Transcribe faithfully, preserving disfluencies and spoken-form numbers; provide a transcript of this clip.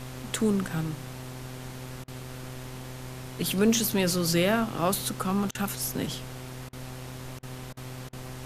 tun kann. Ich wünsche es mir so sehr, rauszukommen und schaffe es nicht.